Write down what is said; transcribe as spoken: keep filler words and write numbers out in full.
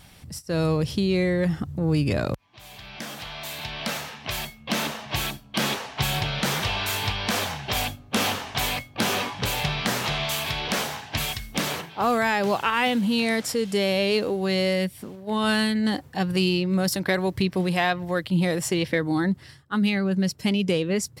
So here we go. All right. Well, I am here today with one of the most incredible people we have working here at the City of Fairborn. I'm here with Miss Penny Davis.